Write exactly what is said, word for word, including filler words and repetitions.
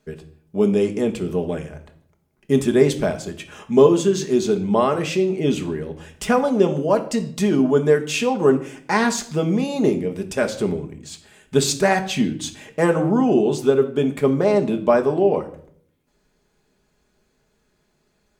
when they enter the land. In today's passage, Moses is admonishing Israel, telling them what to do when their children ask the meaning of the testimonies, the statutes, and rules that have been commanded by the Lord.